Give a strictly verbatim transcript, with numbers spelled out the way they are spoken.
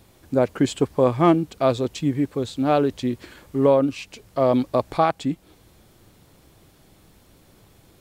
that Christopher Hunt, as a T V personality, launched um, a party